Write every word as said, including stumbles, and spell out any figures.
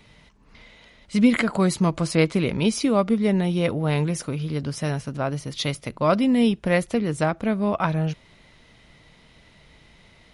Zbirka koju smo posvetili emisiju objavljena je u Engleskoj hiljadu sedamsto dvadeset šeste. godine i predstavlja zapravo aranžman